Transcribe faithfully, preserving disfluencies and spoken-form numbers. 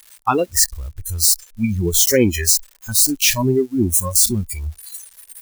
I like this club because we who are strangers have so charming a room for our smoking.